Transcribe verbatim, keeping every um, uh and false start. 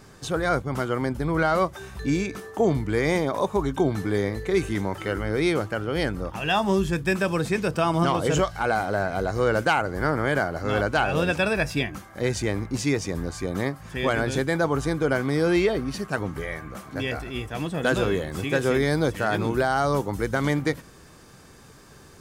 Soleado, después mayormente nublado y cumple, ¿eh? Ojo que cumple. ¿Qué dijimos? Que al mediodía iba a estar lloviendo. Hablábamos de un setenta por ciento, estábamos dando... No, eso a, la, a, la, a las dos de la tarde, ¿no? No era a las dos no, de la tarde. A las dos de la tarde era cien. Es cien, y sigue siendo cien, ¿eh? Sí, bueno, el setenta por ciento era al mediodía y se está cumpliendo. Y, está. y estamos hablando... Está lloviendo, está lloviendo, está nublado completamente.